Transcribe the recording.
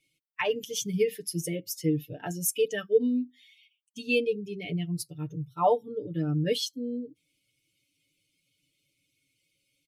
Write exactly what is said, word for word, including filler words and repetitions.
eigentlich eine Hilfe zur Selbsthilfe. Also es geht darum, diejenigen, die eine Ernährungsberatung brauchen oder möchten,